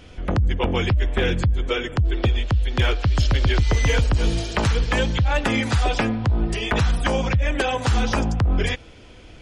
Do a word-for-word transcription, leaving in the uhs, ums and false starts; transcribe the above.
Ты попали, как я одет, далеко ты мне не, ты не отличный, нет, нет, нет, нет, нет, я не мажет, меня все время мажет.